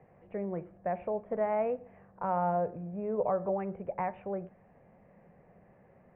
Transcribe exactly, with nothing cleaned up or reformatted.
extremely special today. Uh, you are going to actually